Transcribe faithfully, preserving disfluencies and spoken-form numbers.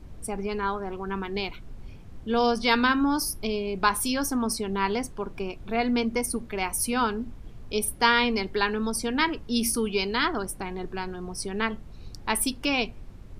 ser llenado de alguna manera. Los llamamos eh, vacíos emocionales porque realmente su creación está en el plano emocional y su llenado está en el plano emocional. Así que